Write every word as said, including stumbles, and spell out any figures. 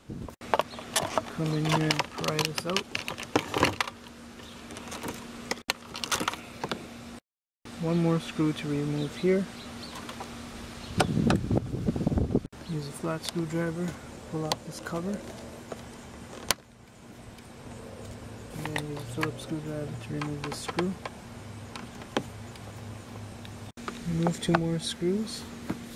come in here and pry this out. One more screw to remove here. Use a flat screwdriver, pull off this cover. And then use a Phillips screwdriver to remove this screw. Remove two more screws.